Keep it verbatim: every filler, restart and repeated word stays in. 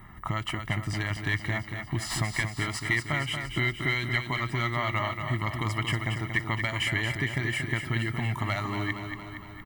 csökkent az értéke huszonkettőhöz képest. Ők gyakorlatilag arra hivatkozva csökkentették a belső értékelésüket, hogy ők a munkavállalói